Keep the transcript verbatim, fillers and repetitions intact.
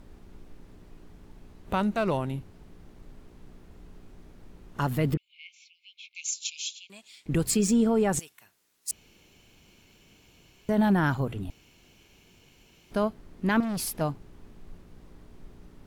Pantaloni. A ve druhé slovíčka z češtiny do cizího jazyka. Na náhodně. To na místo.